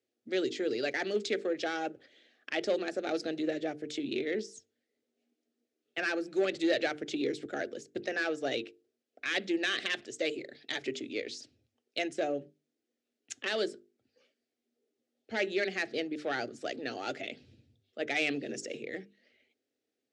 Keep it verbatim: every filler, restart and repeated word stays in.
really, truly. Like, I moved here for a job. I told myself I was going to do that job for two years. And I was going to do that job for two years regardless. But then I was like, I do not have to stay here after two years. And so I was probably a year and a half in before I was like, no, okay, like I am going to stay here.